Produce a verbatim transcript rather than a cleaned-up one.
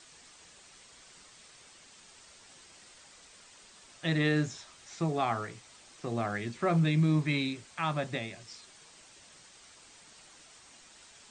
It is Solari. Solari. It's from the movie Amadeus.